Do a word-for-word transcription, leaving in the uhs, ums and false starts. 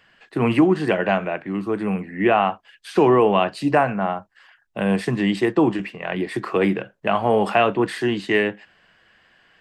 这种优质点儿蛋白，比如说这种鱼啊、瘦肉啊、鸡蛋呐、呃，甚至一些豆制品啊，也是可以的。然后还要多吃一些